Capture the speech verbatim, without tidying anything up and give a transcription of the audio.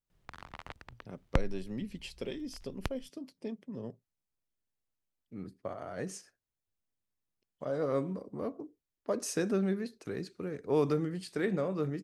Rapaz, dois mil e vinte e três? Então não faz tanto tempo, não. Faz. Vai, eu- eu- Pode ser dois mil e vinte e três por aí. Ou dois mil e vinte e três não,